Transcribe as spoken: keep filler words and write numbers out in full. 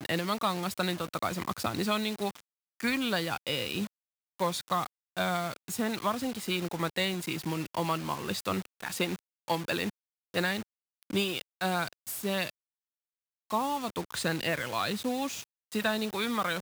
enemmän kangasta, niin totta kai se maksaa. Niin se on niinku kyllä ja ei, koska ö, sen varsinkin siinä, kun mä tein siis mun oman malliston käsin, ompelin ja näin, niin ö, se kaavoituksen erilaisuus, sitä ei niinku ymmärrä, jos